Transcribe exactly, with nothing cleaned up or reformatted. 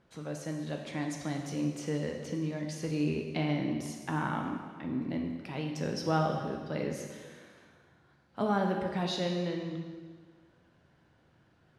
Some of us ended up transplanting to, to New York City, and um, and Kaito as well, who plays a lot of the percussion and